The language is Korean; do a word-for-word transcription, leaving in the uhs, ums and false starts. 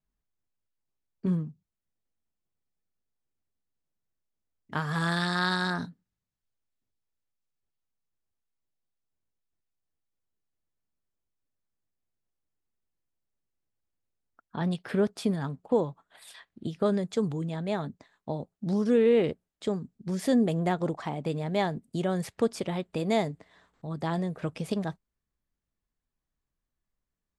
음. 아, 아니, 그렇지는 않고, 이거는 좀 뭐냐면, 어, 물을 좀 무슨 맥락으로 가야 되냐면, 이런 스포츠를 할 때는, 어, 나는 그렇게 생각해.